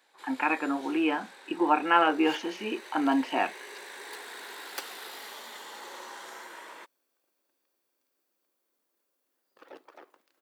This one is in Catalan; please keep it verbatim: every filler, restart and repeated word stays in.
encara que no volia, i governà la diòcesi amb encert.